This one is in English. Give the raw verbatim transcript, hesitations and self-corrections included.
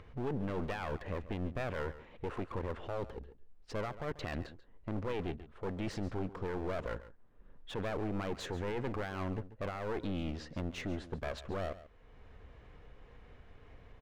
would no doubt have been better if we could have halted, set up our tent, and waited for decently clear weather, so that we might survey the ground at our ease and choose the best way.